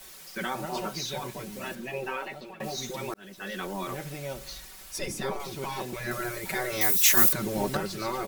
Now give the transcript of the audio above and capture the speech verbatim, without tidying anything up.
Stavamo aziendale con le sue modalità di lavoro. Sì, siamo un po' come gli americani uncharted waters, no?